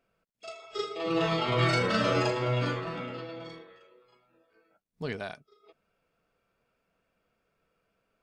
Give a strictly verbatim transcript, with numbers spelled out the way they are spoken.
Look at that.